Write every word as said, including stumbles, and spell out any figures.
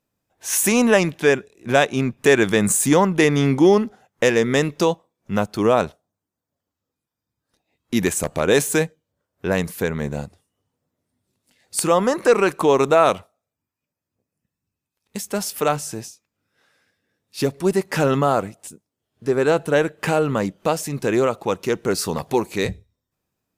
sin la, inter, la intervención de ningún elemento natural. Y desaparece la enfermedad. Solamente recordar estas frases ya puede calmar, deberá traer calma y paz interior a cualquier persona. ¿Por qué?